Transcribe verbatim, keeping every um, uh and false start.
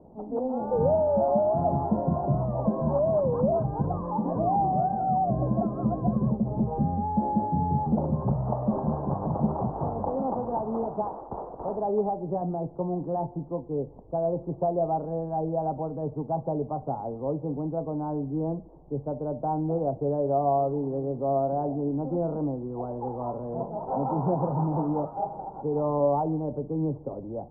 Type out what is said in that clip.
Otra vieja que ya es como un clásico que cada vez que sale a barrer ahí a la puerta de su casa le pasa algo y se encuentra con alguien que está tratando de hacer aeróbic, de que corre alguien y no tiene remedio igual de que corre, no tiene remedio, pero hay una pequeña historia.